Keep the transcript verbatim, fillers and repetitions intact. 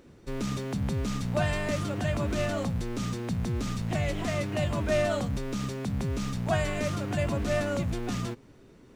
Where's my Playmobil? Hey, hey, Playmobil. Where's my Playmobil?